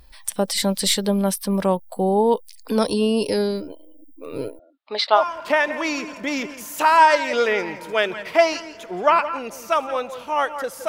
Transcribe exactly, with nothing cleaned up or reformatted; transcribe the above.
w dwa tysiące siedemnastym roku. No i yy, myślałam... Can we be silent when hate rottens someone's heart to